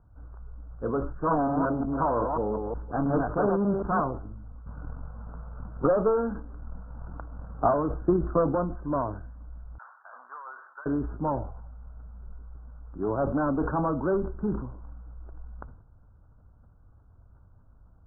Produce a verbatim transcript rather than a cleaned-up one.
It was strong and powerful and had slain thousands. Brother, our feet were once large, and yours very small. You have now become a great people.